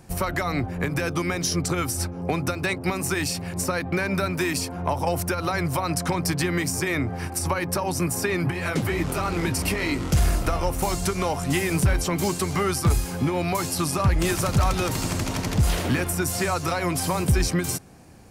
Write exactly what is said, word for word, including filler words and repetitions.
vergangen, in der du Menschen triffst. Und dann denkt man sich, Zeiten ändern dich. Auch auf der Leinwand konntet ihr mich sehen. zweitausendzehn B M W dann mit K. Darauf folgte noch jenseits von Gut und Böse. Nur um euch zu sagen, ihr seid alle letztes Jahr dreiundzwanzig mit